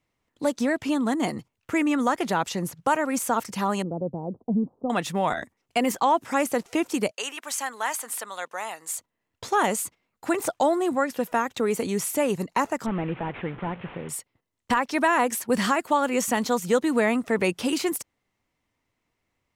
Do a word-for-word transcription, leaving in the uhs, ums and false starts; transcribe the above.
Like European linen, premium luggage options, buttery soft Italian leather bags, and so much more. And is all priced at fifty to eighty percent less than similar brands. Plus, Quince only works with factories that use safe and ethical manufacturing practices. Pack your bags with high-quality essentials you'll be wearing for vacations.